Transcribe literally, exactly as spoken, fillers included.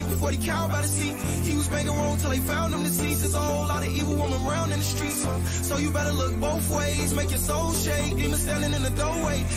forty cal by the seat. He was making wrong till they found him deceased. There's a whole lot of evil women around in the streets. So you better look both ways, make your soul shake. Demons standing in the doorway.